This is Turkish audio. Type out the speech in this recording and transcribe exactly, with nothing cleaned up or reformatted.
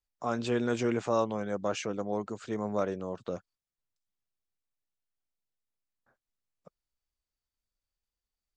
Angelina Jolie falan oynuyor başrolde. Morgan Freeman var yine orada.